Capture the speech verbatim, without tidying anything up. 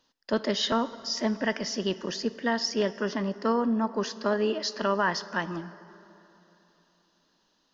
Tot això sempre que sigui possible si el progenitor no custodi es troba a Espanya.